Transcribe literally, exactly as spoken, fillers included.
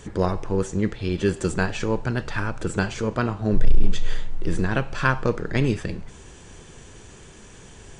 blog posts and your pages, does not show up on the top, does not show up on a home page, is not a pop-up or anything.